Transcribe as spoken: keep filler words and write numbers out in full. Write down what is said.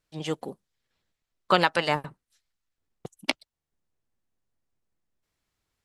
Shinjuku, con la pelea.